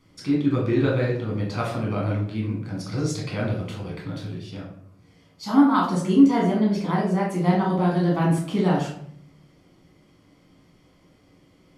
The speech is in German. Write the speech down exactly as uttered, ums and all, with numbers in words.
Es geht über Bilderwelten, über Metaphern, über Analogien. Ganz, das ist der Kern der Rhetorik natürlich, ja. Schauen wir mal auf das Gegenteil. Sie haben nämlich gerade gesagt, Sie werden auch über Relevanzkiller sprechen.